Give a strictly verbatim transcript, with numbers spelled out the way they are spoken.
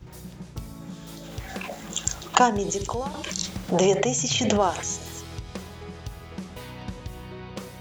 Comedy Club две тысячи двадцать.